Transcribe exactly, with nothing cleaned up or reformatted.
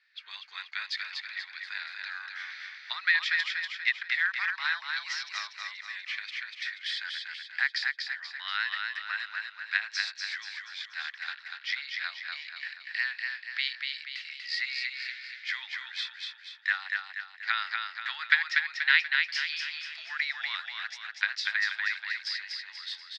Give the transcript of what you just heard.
as well as Glenn Ben's going to help you with that. They're on Manchester, in the air, about a mile east of the Manchester two seventy exit. They're online at glenn betts jewelers dot com. G L E N B B T Z jewelers dot com. Going back to nineteen forty-one, that's the Betts family in Saint Louis.